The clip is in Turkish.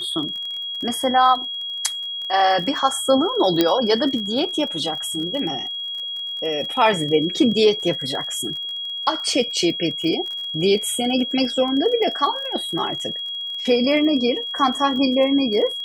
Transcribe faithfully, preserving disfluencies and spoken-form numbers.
yapıyorsun. Mesela e, bir hastalığın oluyor ya da bir diyet yapacaksın, değil mi? E, farz edelim ki diyet yapacaksın. Aç ChatGPT'yi, diyetisyene gitmek zorunda bile kalmıyorsun artık. Şeylerine gir, kan tahlillerine gir.